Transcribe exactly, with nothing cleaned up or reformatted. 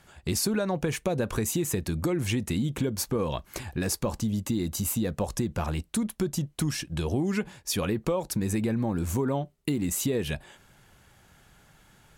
Et cela n'empêche pas d'apprécier cette Golf G T I Club Sport. La sportivité est ici apportée par les toutes petites touches de rouge sur les portes, mais également le volant et les sièges.